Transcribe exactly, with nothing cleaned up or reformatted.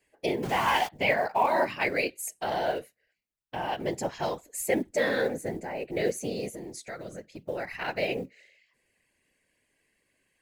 in that there are high rates of uh, mental health symptoms and diagnoses and struggles that people are having.